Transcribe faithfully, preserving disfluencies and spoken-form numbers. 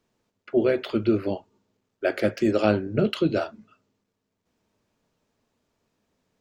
pour être devant la cathédrale Notre-Dame.